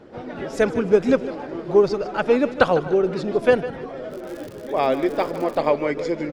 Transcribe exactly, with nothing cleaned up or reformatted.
simple beeg lépp góor a affaire yëpp taxaw góor a gis ñu ko fenn. waaw li tax moo taxaw mooy gisatuñ